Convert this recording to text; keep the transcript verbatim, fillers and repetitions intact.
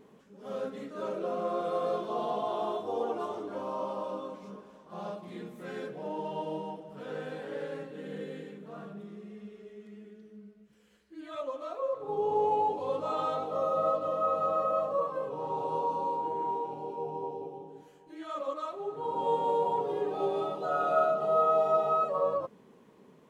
Redites-leur en vos langages à qui il fait bon près des vanilles. Yalala, oh, la, la, la, yalala, oh, la, la, la.